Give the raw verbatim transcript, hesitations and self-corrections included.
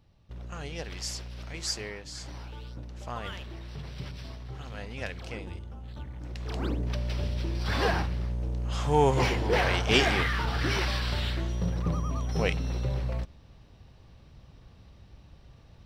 Oh, you gotta be... Are you serious? Fine. Oh, man, you gotta be kidding me. Oh, I ate you. Wait.